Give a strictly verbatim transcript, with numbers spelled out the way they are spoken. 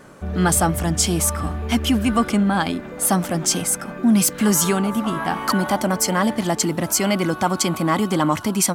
Ma San Francesco è più vivo che mai. San Francesco, un'esplosione di vita. Comitato nazionale per la celebrazione dell'ottavo centenario della morte di San